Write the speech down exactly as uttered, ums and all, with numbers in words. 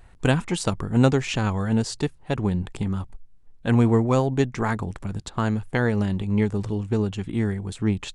But after supper another shower and a stiff headwind came up, and we were well bedraggled by the time a ferry landing near the little village of Erie was reached.